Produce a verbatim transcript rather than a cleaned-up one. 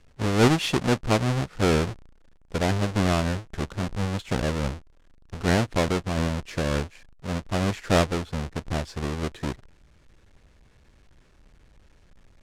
Your ladyship may probably have heard that I had the honour to accompany Mister Evelyn, the grandfather of my young charge, when upon his travels in the capacity of a tutor.